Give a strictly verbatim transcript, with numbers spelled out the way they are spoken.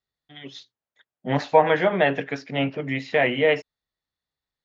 uns umas formas geométricas, que nem tu disse aí, aí